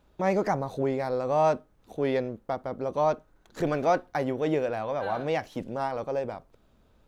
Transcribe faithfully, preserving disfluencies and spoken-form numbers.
ไม่ก็กลับมาคุยกันแล้วก็คุยกันแป๊บๆแล้วก็คือมันก็อายุก็เยอะแล้วก็แบบว่าไม่อยากคิดมากแล้วก็เลยแบบ